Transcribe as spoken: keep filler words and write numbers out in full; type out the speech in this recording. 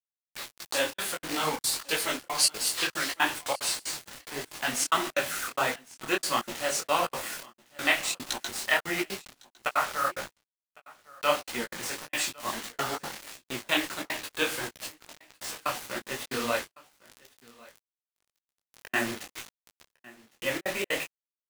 there are different nodes, different bosses, different kind of bosses. And some have, like this one, it has a lot of connection points. Every darker dot here is a connection point. You can connect different stuff if you like. And, and yeah, maybe I